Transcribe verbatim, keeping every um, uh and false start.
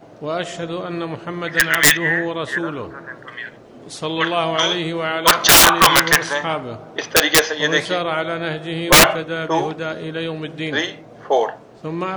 وأشهد أن محمدًا عبده ورسوله صلى الله عليه وعلى آله وأصحابه وسار على نهجه واهتدى بهداه إلى يوم الدين. ثم